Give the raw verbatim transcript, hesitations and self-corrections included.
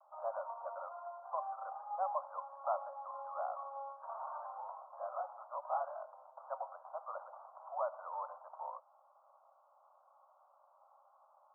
Cada día transmitimos y reflejamos lo que pasa en tu ciudad. La radio no para. Estamos pensando las veinticuatro horas en vos.